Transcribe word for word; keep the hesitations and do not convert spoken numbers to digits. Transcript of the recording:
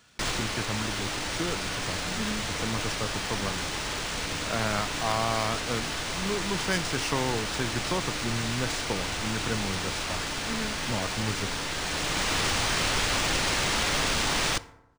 Тільки там люди чують, це може стати проблемою. Е, а, е, ну, ну, в сенсі, що цей відсоток він не сто, він не прямує до ста. Mm-hmm. Ну, а комусь